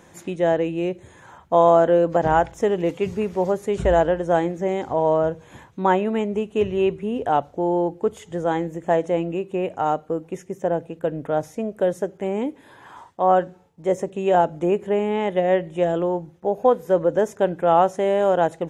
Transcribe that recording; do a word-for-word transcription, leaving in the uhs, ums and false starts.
की जा रही है और बारात से रिलेटेड भी बहुत से शरारा डिज़ाइंस हैं और मायू मेहंदी के लिए भी आपको कुछ डिज़ाइंस दिखाए जाएंगे कि आप किस किस तरह की कंट्रास्टिंग कर सकते हैं। और जैसा कि आप देख रहे हैं रेड येलो बहुत ज़बरदस्त कंट्रास्ट है और आजकल